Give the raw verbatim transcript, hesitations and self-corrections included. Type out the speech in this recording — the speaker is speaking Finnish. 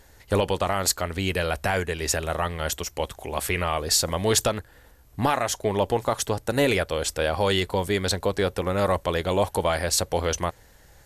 ja lopulta Ranskan viidellä täydellisellä rangaistuspotkulla finaalissa. Mä muistan marraskuun lopun kaksituhattaneljätoista ja H J K:n viimeisen kotiottelun Eurooppa-liigan lohkovaiheessa Pohjoismaa